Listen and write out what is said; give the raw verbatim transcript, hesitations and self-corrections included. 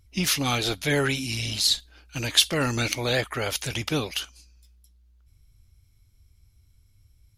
He flies a VariEze, an experimental aircraft that he built.